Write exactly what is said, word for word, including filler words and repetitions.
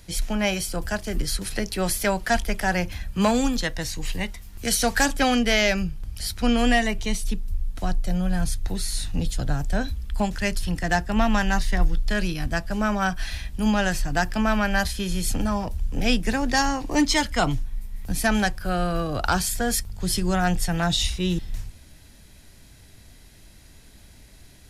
Îi spune, este o carte de suflet, este o carte care mă unge pe suflet. Este o carte unde spun unele chestii, poate nu le-am spus niciodată, concret, fiindcă dacă mama n-ar fi avut tăria, dacă mama nu mă lăsa, dacă mama n-ar fi zis, nu, e greu, dar încercăm. Înseamnă că astăzi, cu siguranță, n-aș fi